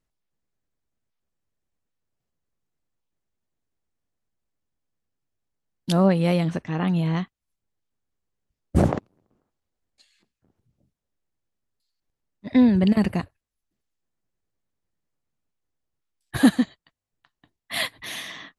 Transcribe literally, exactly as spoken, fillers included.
Oh iya, yang sekarang ya. Mm, benar, Kak.